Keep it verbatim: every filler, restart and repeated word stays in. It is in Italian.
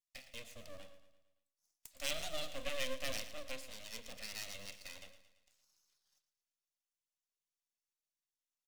in futuro. E una volta ovviamente nel contesto della vita vera del mercato.